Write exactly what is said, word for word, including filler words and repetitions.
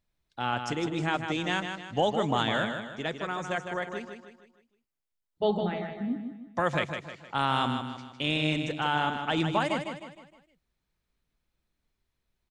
Uh, today we have Dana Vogelmeier. Did I pronounce that correctly? Vogelmeier. Perfect. Um, and um, I invited